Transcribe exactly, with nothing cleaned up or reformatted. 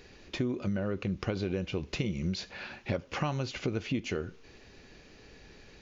Two American presidential teams have promised for the future